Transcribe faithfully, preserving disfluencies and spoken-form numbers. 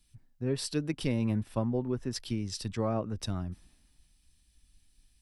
There stood the king and fumbled with his keys to draw out the time.